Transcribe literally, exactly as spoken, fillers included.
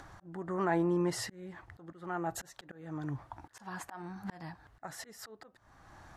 budu na jiný misi, to budu znamenat na cestě do Jemenu. Co vás tam vede? Asi jsou to